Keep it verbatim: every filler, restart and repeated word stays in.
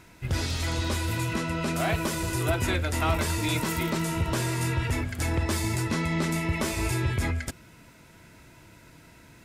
Alright, so that's it. That's how to clean seats.